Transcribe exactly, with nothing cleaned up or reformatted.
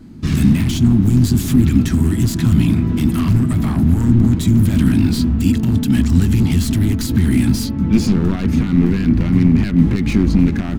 The National Wings of Freedom Tour is coming in honor of our World War Two veterans, the ultimate living history experience. This is a lifetime event. I mean, having pictures in the cockpit